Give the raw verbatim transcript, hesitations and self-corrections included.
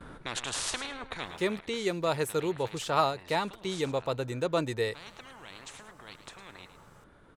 ಕೆಂಪ್ಟಿ ಎಂಬ ಹೆಸರು ಬಹುಶಃ ಕ್ಯಾಂಪ್ ಟೀ ಎಂಬ ಪದದಿಂದ ಬಂದಿದೆ.